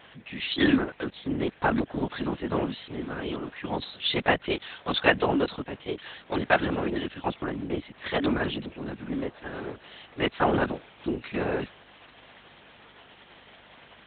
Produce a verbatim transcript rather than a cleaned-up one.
du film euh, qui n'est pas beaucoup représenté dans le cinéma, et en l'occurrence chez Pathé, en tout cas dans notre Pathé, on n'est pas vraiment une référence pour l'animé, c'est très dommage, et donc on a voulu mettre, euh, mettre ça en avant. Donc, euh,